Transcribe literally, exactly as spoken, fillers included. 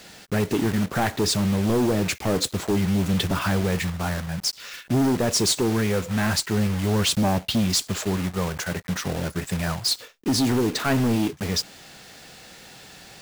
right, that you're going to practice on the low wedge parts before you move into the high wedge environments. Really, that's a story of mastering your small piece before you go and try to control everything else. This is a really timely, I guess,